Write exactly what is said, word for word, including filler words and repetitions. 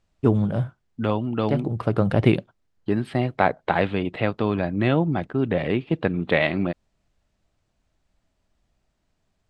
chung nữa, Đúng chắc đúng, cũng phải cần cải thiện. chính xác. Tại tại vì theo tôi là nếu mà cứ để cái tình trạng mà